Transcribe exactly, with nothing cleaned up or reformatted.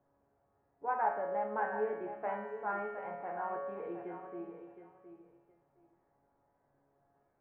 What are the landmarks near Defence Science and Technology Agency?